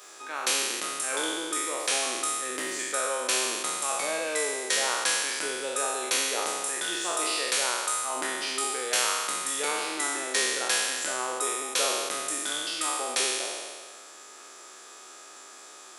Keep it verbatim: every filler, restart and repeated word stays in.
Cazzo, è un microfono e dici però non fa bene un cazzo, ti scusa di allegria, e chi sa di chegar ao mente U B A, viagem na minha letra, está ao bermudão, antes não tinha bombeta.